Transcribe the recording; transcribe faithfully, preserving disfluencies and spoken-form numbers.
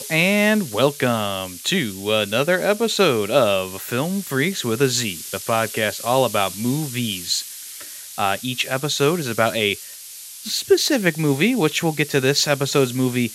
And welcome to another episode of Film Freaks with a Z, the podcast all about movies. Uh, each episode is about a specific movie, which we'll get to this episode's movie